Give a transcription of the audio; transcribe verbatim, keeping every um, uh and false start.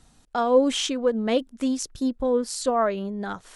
Oh, she would make these people sorry enough.